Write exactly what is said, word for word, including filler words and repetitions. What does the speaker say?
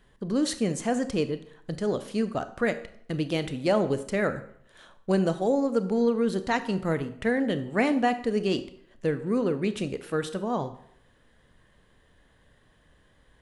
The Blueskins hesitated until a few got pricked and began to yell with terror, when the whole of the Boolooroo's attacking party turned and ran back to the gate, their ruler reaching it first of all.